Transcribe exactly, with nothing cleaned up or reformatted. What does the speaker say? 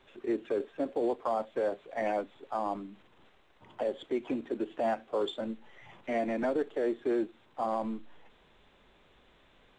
it's as simple a process as, um, as speaking to the staff person. And in other cases, um,